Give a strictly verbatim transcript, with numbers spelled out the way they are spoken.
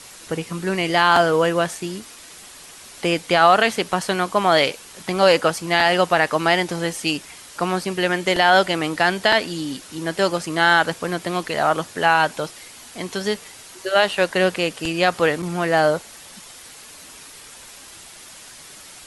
por ejemplo, un helado o algo así, te, te ahorra ese paso, no como de tengo que cocinar algo para comer, entonces sí, como simplemente helado que me encanta y, y no tengo que cocinar, después no tengo que lavar los platos. Entonces, sin duda yo creo que, que iría por el mismo lado.